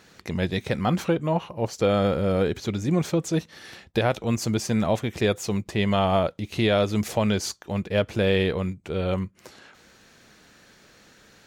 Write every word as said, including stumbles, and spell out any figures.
Der kennt Manfred noch aus der äh, Episode siebenundvierzig. Der hat uns ein bisschen aufgeklärt zum Thema IKEA Symfonisk und Airplay und ähm,